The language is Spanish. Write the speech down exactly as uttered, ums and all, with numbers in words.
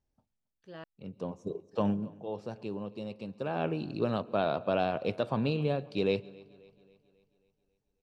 Claro, Entonces, son cosas que uno tiene que entrar y, y bueno, para, para esta familia quiere